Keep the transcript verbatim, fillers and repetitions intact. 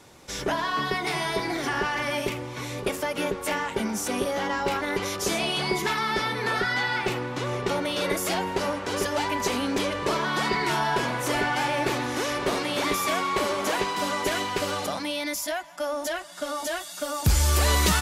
Running high. If I get tired and say that I wanna change my mind, pull me in a circle so I can change it one more time. Pull me in a circle, circle, circle. Pull me in a circle, circle, circle.